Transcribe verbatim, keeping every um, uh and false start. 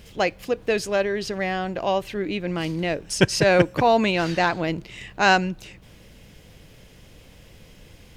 like flip those letters around all through even my notes. So call me on that one. Um,